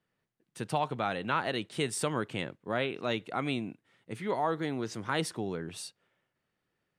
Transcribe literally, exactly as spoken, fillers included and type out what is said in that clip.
to talk about it, not at a kid's summer camp, right? Like, I mean, if you're arguing with some high schoolers,